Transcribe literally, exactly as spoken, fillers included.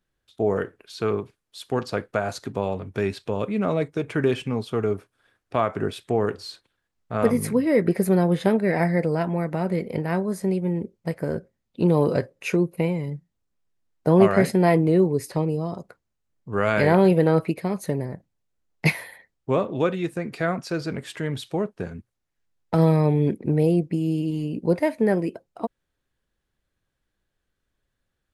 sport. So sports like basketball and baseball, you know, like the traditional sort of popular sports. But it's Um, weird because when I was younger, I heard a lot more about it, and I wasn't even like a, you know, a true fan. The only all right. person I knew was Tony Hawk, and I Right. don't even know if he counts or not. Well, what do you think counts as an extreme sport then? Um, maybe, well, definitely.